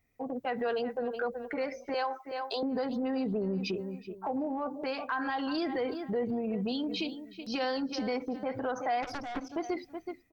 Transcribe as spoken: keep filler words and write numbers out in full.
que a violência no campo cresceu em dois mil e vinte. Como você analisa esse dois mil e vinte diante desses retrocessos,